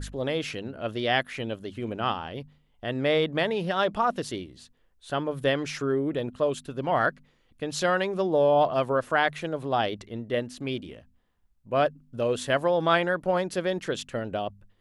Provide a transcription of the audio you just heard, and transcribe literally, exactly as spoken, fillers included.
explanation of the action of the human eye and made many hypotheses, some of them shrewd and close to the mark, concerning the law of refraction of light in dense media. But though several minor points of interest turned up,